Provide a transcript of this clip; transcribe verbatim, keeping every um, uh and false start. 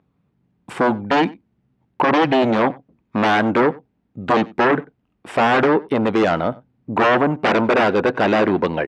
ഫുഗ്ഡി, കൊറോഡീഞ്ഞോ, മാൻഡോ, ദുൽപോഡ്, ഫാഡോ എന്നിവയാണ് ഗോവൻ പരമ്പരാഗത കലാരൂപങ്ങൾ.